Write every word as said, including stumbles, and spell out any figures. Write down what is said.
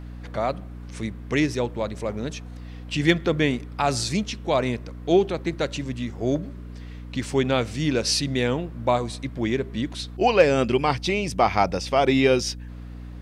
mercado, fui preso e autuado em flagrante. Tivemos também, às vinte e quarenta, outra tentativa de roubo, que foi na Vila Simeão, bairros Ipueira, Picos. O Leandro Martins Barradas Farias